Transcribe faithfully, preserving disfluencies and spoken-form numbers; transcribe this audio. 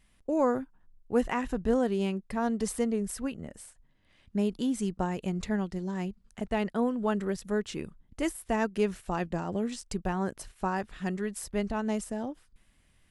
or with affability and condescending sweetness, made easy by internal delight at thine own wondrous virtue, didst thou give five dollars to balance five hundred spent on thyself?